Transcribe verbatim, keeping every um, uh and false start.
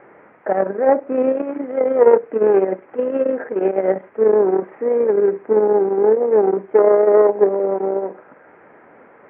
Каратирский Христос и путь.